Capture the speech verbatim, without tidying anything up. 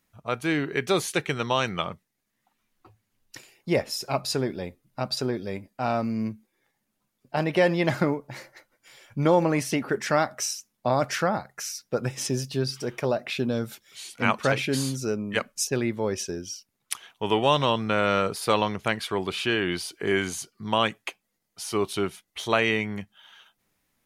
I do. It does stick in the mind, though. Yes, absolutely. Absolutely. Um, and again, you know, normally secret tracks are tracks, but this is just a collection of Outtakes. impressions and yep. silly voices. Well, the one on uh, So Long and Thanks for All the Shoes is Mike sort of playing